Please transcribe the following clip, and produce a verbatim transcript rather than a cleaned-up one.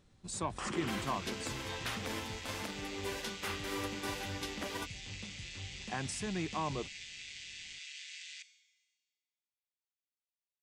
Soft skin targets and semi-armored